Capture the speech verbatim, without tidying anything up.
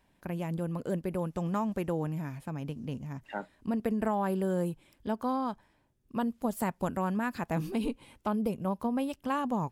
จักรยานยนต์บังเอิญไปโดนตรงน่องไปโดนค่ะสมัยเด็กๆค่ะมันเป็นรอยเลยแล้วก็มันปวดแสบปวดร้อนมากค่ะแต่ไม่ตอนเด็กเนาะก็ไม่กล้าบอก